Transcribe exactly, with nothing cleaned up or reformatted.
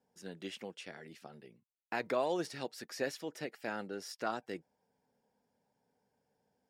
and additional charity funding. Our goal is to help successful tech founders start their